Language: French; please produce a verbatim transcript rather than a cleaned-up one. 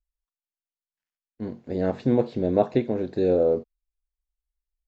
Mm. Il y a un film moi qui m'a marqué quand j'étais euh,